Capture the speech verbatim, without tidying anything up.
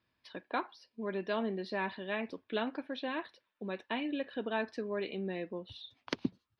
Gekapt worden dan in de zagerij tot planken verzaagd om uiteindelijk gebruikt te worden in meubels.